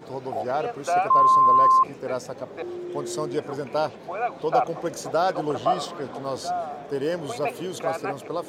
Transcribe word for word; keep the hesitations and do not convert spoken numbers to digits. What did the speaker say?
Rodoviário, por isso o secretário Sandro Alex aqui terá essa condição de apresentar toda a complexidade logística que nós teremos, os desafios que nós teremos pela frente.